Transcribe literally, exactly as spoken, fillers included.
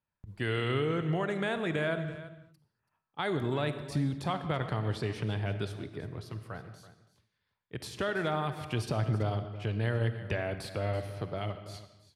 Good morning, Manly Dad. I would like to talk about a conversation I had this weekend with some friends. It started off just talking about generic dad stuff, about